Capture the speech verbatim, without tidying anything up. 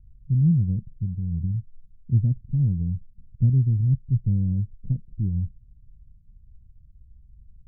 The name of it, said the lady, is Excalibur. That is as much to say as cut steel.